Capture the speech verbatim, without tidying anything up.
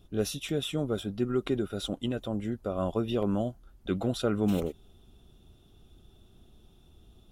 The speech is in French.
La situation va se débloquer de façon inattendue par un revirement de Gonçalves Moreau.